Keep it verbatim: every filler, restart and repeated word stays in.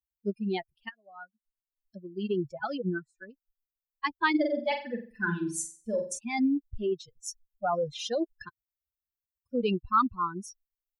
Looking at the catalog of a leading dahlia nursery, I find that the decorative kinds fill ten pages, while the show kinds, including pompons,